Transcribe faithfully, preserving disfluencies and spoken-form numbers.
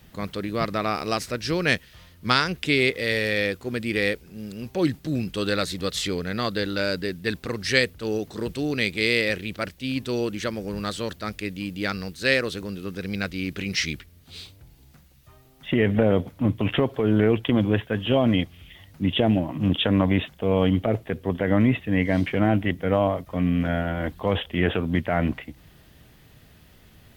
quanto riguarda la, la stagione, ma anche eh, come dire un po' il punto della situazione, no? del, de, del progetto Crotone, che è ripartito diciamo con una sorta anche di, di anno zero secondo determinati principi. Sì, è vero, purtroppo le ultime due stagioni diciamo ci hanno visto in parte protagonisti nei campionati, però con eh, costi esorbitanti.